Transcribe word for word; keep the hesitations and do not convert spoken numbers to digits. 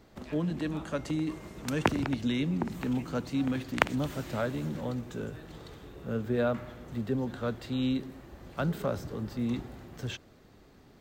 Ohne Demokratie möchte ich nicht leben. Demokratie möchte ich immer verteidigen. Und äh, wer die Demokratie anfasst und sie zerstört,